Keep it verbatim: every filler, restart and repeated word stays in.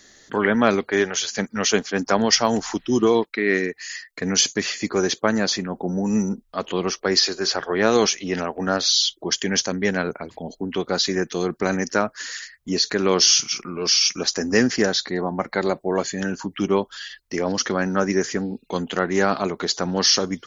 problema es lo que nos, nos enfrentamos a un futuro que, que no es específico de España, sino común a todos los países desarrollados y en algunas cuestiones también al, al conjunto casi de todo el planeta, y es que los, los, las tendencias que va a marcar la población en el futuro, digamos que van en una dirección contraria a lo que estamos habituados